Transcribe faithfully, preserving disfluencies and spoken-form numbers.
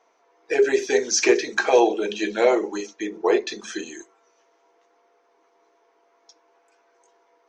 Everything's getting cold, and you know we've been waiting for you.